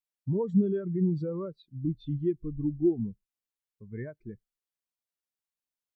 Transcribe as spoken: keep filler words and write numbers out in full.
Можно ли организовать бытие по-другому? Вряд ли.